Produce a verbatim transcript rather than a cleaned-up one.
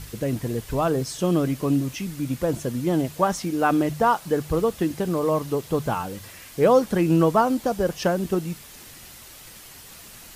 Proprietà intellettuale sono riconducibili, pensa Viviani, quasi la metà del prodotto interno lordo totale e oltre il novanta per cento di